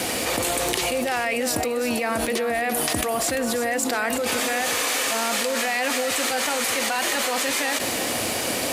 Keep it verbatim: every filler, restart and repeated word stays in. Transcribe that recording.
Hey guys, तो यहाँ पे जो है प्रोसेस जो है स्टार्ट हो चुका है। ब्लो ड्रायर हो चुका था, उसके बाद का प्रोसेस है।